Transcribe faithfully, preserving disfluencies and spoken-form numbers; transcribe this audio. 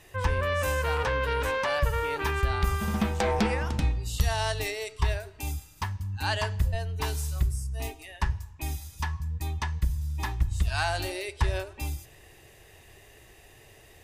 Kärleken är en pendel som svänger. Kärleken